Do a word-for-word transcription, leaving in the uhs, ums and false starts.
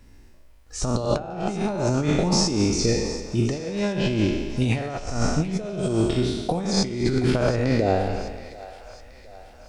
São dotados de razão e consciência e devem agir em relação uns aos outros com espírito de fraternidade.